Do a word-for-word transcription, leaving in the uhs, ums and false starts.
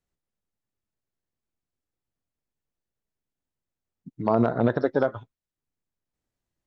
ما انا انا كده كده بح-